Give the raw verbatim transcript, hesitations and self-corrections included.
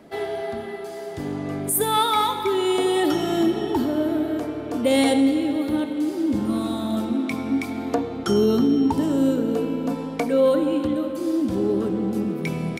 Gió khuya hững hờ, đèn hiu hắt ngọn, tương tư đôi lúc buồn.